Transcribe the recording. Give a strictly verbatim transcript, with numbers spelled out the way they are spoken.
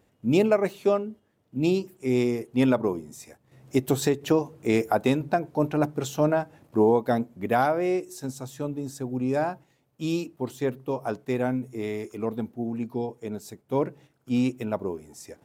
ni en la región ni, eh, ni en la provincia. Estos hechos eh, atentan contra las personas, provocan grave sensación de inseguridad y, por cierto, alteran eh, el orden público en el sector y en la provincia.